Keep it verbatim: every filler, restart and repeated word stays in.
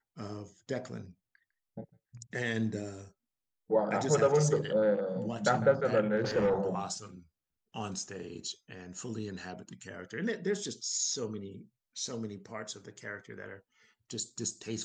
of Declan. And uh, wow. I just have to say that watching that player blossom on stage and fully inhabit the character. And there's just so many, so many parts of the character that are just distasteful.